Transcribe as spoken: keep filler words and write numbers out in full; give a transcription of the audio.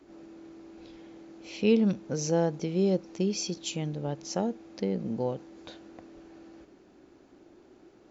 фильмы за две тысячи двадцатый год